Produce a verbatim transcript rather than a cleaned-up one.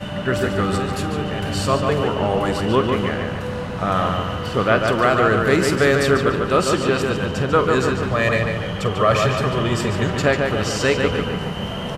that goes into it, and it's something we're always looking at. Um, so that's a rather invasive answer, but it does suggest that Nintendo isn't planning to rush into releasing new tech for the sake of it.